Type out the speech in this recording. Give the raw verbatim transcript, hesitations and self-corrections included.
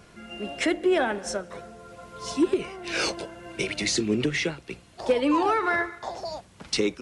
We could be onto something. Yeah. Maybe do some window shopping. Getting warmer. Take